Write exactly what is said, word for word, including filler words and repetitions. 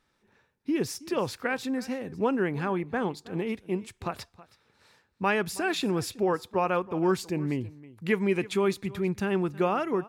He is still scratching his head, wondering how he bounced an eight-inch putt. My obsession with sports brought out the worst in me. Give me the choice between time with God or